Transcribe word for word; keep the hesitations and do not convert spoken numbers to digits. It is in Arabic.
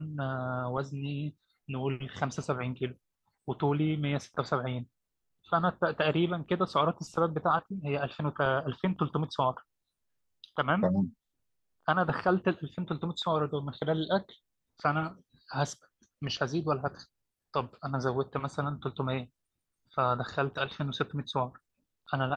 آه، وزني نقول خمسة وسبعين كيلو، وطولي مية وستة وسبعين. فانا ت- تقريبا كده سعرات الثبات بتاعتي هي ألفين وت- ألفين وتلتمية سعر. تمام. تمام. انا دخلت ال ألفين وتلتمية سعر دول من خلال الاكل، فانا هثبت، مش هزيد ولا هدخل. طب انا زودت مثلا تلتمية، فدخلت ألفين وستمية سعر، انا